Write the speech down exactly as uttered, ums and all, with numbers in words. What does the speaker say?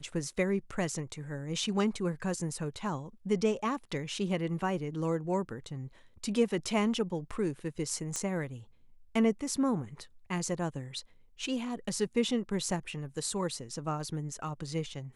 was very present to her as she went to her cousin's hotel the day after she had invited Lord Warburton to give a tangible proof of his sincerity, and at this moment, as at others, she had a sufficient perception of the sources of Osmond's opposition.